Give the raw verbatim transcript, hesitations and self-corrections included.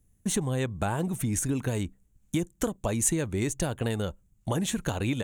അനാവശ്യമായ ബാങ്ക് ഫീസുകൾക്കായി എത്ര പൈസയാ വേസ്റ്റ് ആക്കണേന്ന് മനുഷ്യർക്ക് അറിയില്ല.